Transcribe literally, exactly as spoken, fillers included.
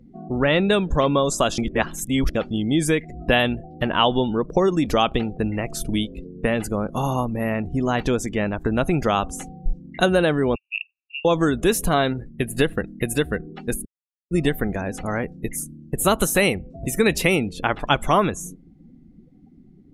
random promo slash new music, then an album reportedly dropping the next week. Fans going, oh man, he lied to us again after nothing drops. And then everyone. However, this time it's different. It's different. It's really different, guys. All right, it's it's not the same. He's gonna change. I, I promise.